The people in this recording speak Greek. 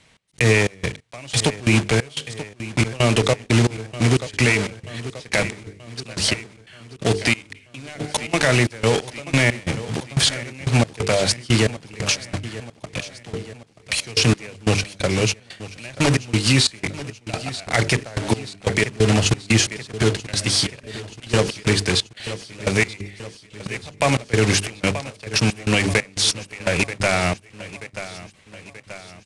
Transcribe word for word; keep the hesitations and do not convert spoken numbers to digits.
Ε, πάνω σε αυτό που είπες, λίγο να το κάνω λίγο, λίγο disclaimer, σε κάτι στην αρχή, ότι είναι ακόμα καλύτερο όταν φυσικά δεν έχουμε αρκετά στοιχεία για να επιλέξουμε ποιος συνδυασμός έχει καλός, να έχουμε δημιουργήσει αρκετά γκολ τα οποία μπορούν να μας οδηγήσουν και σε ποιοτικά στοιχεία γύρω από τους χρήστες. Δηλαδή, θα πάμε να περιοριστούμε όταν θα φτιάξουμε μόνο events, τα